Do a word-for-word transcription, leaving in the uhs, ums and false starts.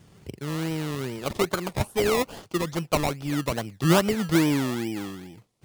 Hmm, okey, terima kasih. Kita jumpa lagi dalam dua minggu.